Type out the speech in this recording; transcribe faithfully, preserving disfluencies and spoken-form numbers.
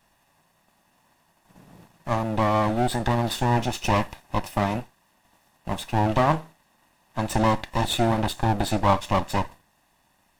And uh, use internal storage is checked, that's fine. Now scroll down and select su underscore busybox.zip.